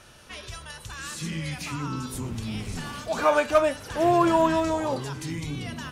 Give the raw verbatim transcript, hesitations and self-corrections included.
悉听尊命。我靠！没靠没！哦呦呦呦呦！